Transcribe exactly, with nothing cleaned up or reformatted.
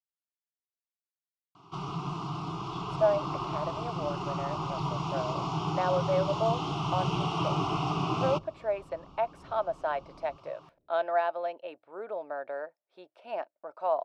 Starring Academy Award winner Russell Crowe. Now available on Disney. Crowe portrays an ex-homicide detective unraveling a brutal murder he can't recall.